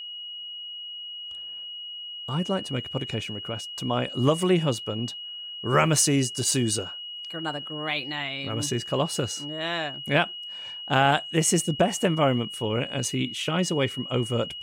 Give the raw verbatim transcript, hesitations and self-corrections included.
I'd like to make a publication request to my lovely husband, Ramesses de Souza. Another great name. Ramesses Colossus. Yeah. Yeah. Uh, this is the best environment for it, as he shies away from overt